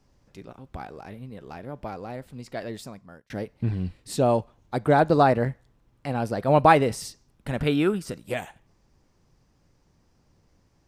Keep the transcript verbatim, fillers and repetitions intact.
dude, I'll buy a lighter. You need a lighter? I'll buy a lighter from these guys. They're selling like merch, right? Mm-hmm. So I grabbed the lighter, and I was like, I want to buy this. Can I pay you? He said, yeah.